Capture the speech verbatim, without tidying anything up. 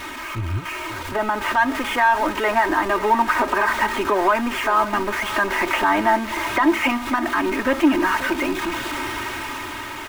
Mhm. Wenn man zwanzig Jahre und länger in einer Wohnung verbracht hat, die geräumig war und man muss sich dann verkleinern, dann fängt man an, über Dinge nachzudenken.